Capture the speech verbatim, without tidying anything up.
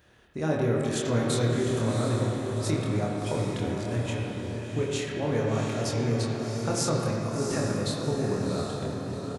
The idea of destroying so beautiful an animal seemed to be abhorrent to his nature, which, warrior-like as he is, had something of the tenderness of a woman about it.